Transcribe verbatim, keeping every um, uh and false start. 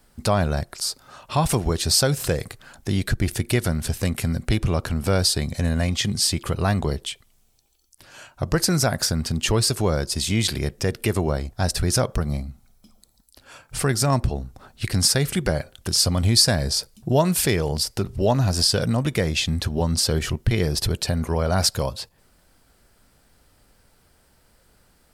dialects, half of which are so thick that you could be forgiven for thinking that people are conversing in an ancient secret language. A Briton's accent and choice of words is usually a dead giveaway as to his upbringing. For example, you can safely bet that someone who says, "One feels that one has a certain obligation to one's social peers to attend Royal Ascot,"